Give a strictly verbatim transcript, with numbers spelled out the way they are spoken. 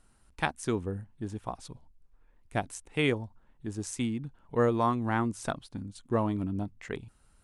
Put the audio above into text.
Cat silver is a fossil. Cat's tail is a seed or a long round substance growing on a nut tree.